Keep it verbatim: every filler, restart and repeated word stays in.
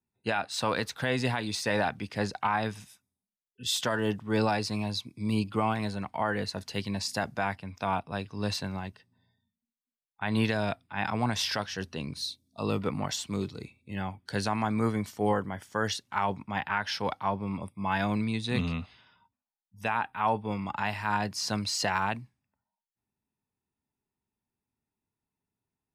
Yeah. So it's crazy how you say that, because I've started realizing as me growing as an artist, I've taken a step back and thought like, listen, like I need a, I, I want to structure things a little bit more smoothly, you know, because on my moving forward, my first album, my actual album of my own music, mm-hmm. that album, I had some sad